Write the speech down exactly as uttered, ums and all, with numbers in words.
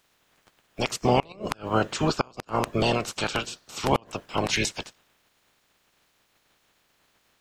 Next morning there were two thousand armed men scattered throughout the palm trees pit.